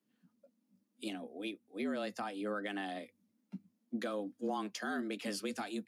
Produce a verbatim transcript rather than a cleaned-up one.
you know, we, we really thought you were going to go long term because we thought you